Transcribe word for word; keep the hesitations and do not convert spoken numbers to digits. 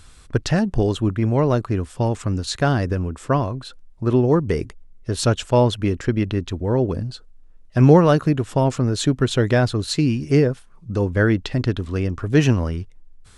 But tadpoles would be more likely to fall from the sky than would frogs, little or big, if such falls be attributed to whirlwinds, and more likely to fall from the Super Sargasso Sea if, though very tentatively and provisionally,